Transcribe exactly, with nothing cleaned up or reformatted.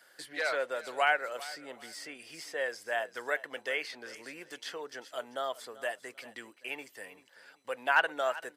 Yeah. The, the writer of C N B C, he says that the recommendation is leave the children enough so that they can do anything, but not enough that